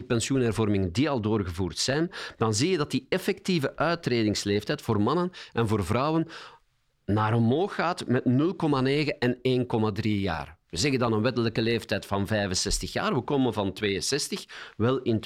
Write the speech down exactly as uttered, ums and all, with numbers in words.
pensioenhervormingen die al doorgevoerd zijn, dan zie je dat die effectieve uittredingsleeftijd voor mannen en voor vrouwen naar omhoog gaat met nul komma negen en één komma drie jaar. We zeggen dan een wettelijke leeftijd van vijfenzestig jaar. We komen van tweeënzestig. Wel, in